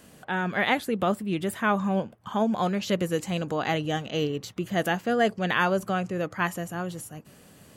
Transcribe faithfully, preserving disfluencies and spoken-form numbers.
um, or actually both of you, just how home home ownership is attainable at a young age. Because I feel like when I was going through the process, I was just like,